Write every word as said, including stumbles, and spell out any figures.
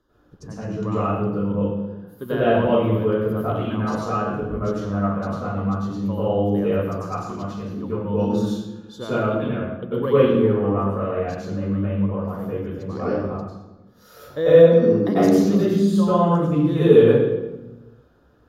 potential rival them up for their body of work and the fact that even outside of the promotion they're having outstanding matches involved. They have a fantastic match against the Young Bucks. So, you know, a great year all around for L A X, and they remain one of my favourite things I ever had. Um, X Division Star of the Year.